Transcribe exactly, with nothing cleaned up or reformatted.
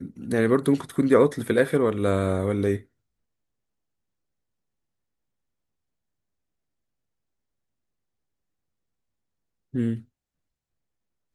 يعني برضو ممكن تكون دي عطل في الاخر ولا ولا ايه؟ مم.